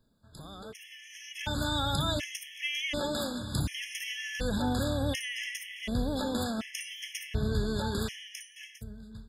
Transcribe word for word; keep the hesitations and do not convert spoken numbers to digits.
हरे